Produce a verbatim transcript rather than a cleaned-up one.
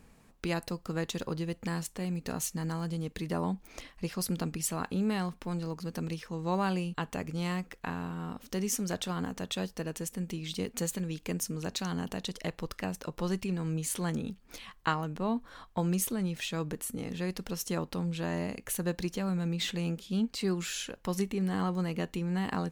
piatok večer o devätnástej mi to asi na nálade nepridalo. Rýchlo som tam písala e-mail, v pondelok sme tam rýchlo volali a tak nejak a vtedy som začala natáčať, teda cez ten týždeň, cez ten víkend som začala natáčať aj podcast o pozitívnom myslení alebo o myslení všeobecne, že je to proste o tom, že k sebe priťahujeme myšlienky, či už pozitívne alebo negatívne, ale